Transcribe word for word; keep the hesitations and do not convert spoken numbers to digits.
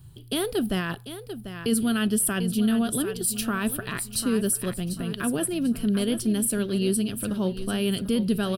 End of that end of that is when I decided, you know what, let me just try for act two this flipping thing. I wasn't even committed to necessarily using it for the whole play, and it did develop